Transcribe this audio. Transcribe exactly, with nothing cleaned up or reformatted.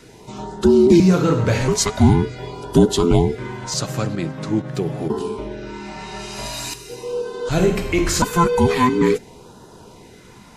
तुम भी अगर बहन सको तो चलो, सफर में धूप तो होगी। हर एक एक सफर को हमने